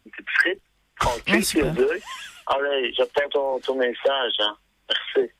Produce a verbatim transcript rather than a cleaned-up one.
t'es prêt? Tranquille, tu veux dire? Allez, j'attends ton, ton message, hein. Merci.